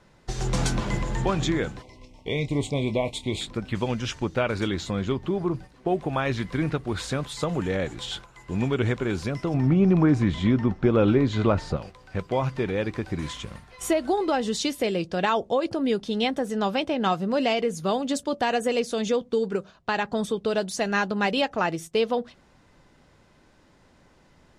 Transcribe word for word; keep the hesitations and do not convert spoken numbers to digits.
Bom dia. Entre os candidatos que, que vão disputar as eleições de outubro, pouco mais de trinta por cento são mulheres. O número representa o mínimo exigido pela legislação. Repórter Érica Christian. Segundo a Justiça Eleitoral, oito mil quinhentas e noventa e nove mulheres vão disputar as eleições de outubro. Para a consultora do Senado, Maria Clara Estevão,